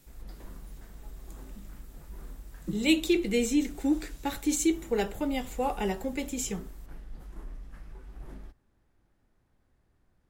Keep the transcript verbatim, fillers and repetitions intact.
L'équipe des îles Cook participe pour la première fois à la compétition.